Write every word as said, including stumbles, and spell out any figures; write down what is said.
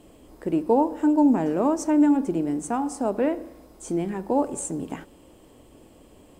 그리고 한국말로 설명을 드리면서 수업을 진행하고 있습니다.